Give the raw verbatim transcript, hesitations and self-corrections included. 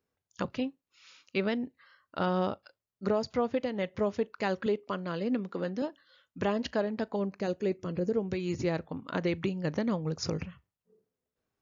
Okay, even cross profit and net profit calculate பண்ணாலே நமக்கு வந்து பிரான்ச் கரண்ட் அக்கௌண்ட் கால்குலேட் பண்ணுறது ரொம்ப ஈஸியாக இருக்கும். அது எப்படிங்கிறத நான் உங்களுக்கு சொல்கிறேன்.